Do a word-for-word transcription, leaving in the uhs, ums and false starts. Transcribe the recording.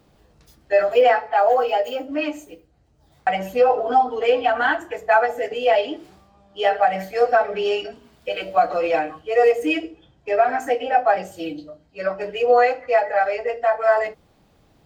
Pero mire, hasta hoy, a diez meses, apareció una hondureña más que estaba ese día ahí y apareció también el ecuatoriano. Quiere decir que van a seguir apareciendo. Y el objetivo es que a través de esta rueda de